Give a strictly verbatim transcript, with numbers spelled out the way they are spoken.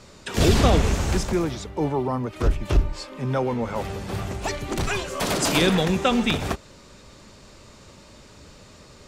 This village is overrun with refugees, and no one will help them. 结盟当地。